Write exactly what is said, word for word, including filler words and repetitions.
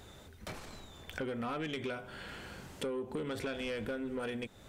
अगर ना भी निकला तो कोई मसला नहीं है, गन हमारी